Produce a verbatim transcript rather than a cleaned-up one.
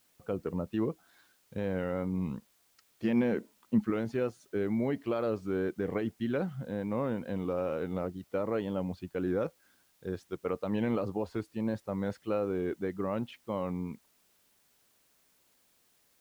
alternativo, eh, tiene influencias eh, muy claras de, de Ray Pila, eh, ¿no? En, en, la, en la guitarra y en la musicalidad, este, pero también en las voces tiene esta mezcla de, de grunge con